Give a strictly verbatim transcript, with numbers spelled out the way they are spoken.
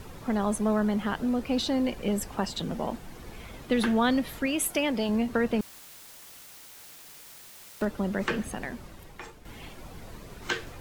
Cornell's Lower Manhattan location is questionable. There's one freestanding birthing Brooklyn Birthing Center.